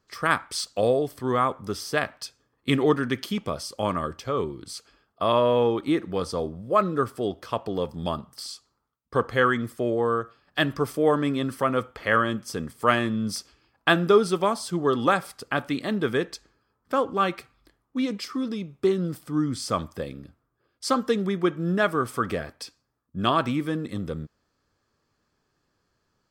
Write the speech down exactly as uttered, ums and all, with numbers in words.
traps all throughout the set in order to keep us on our toes. Oh, it was a wonderful couple of months, preparing for and performing in front of parents and friends, and those of us who were left at the end of it felt like we had truly been through something, something we would never forget, not even in the